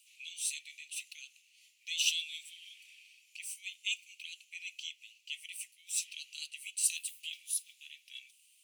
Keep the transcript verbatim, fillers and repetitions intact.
não sendo identificado, deixando o invólucro, que foi encontrado pela equipe, que verificou se tratar de vinte e sete pilos aparentando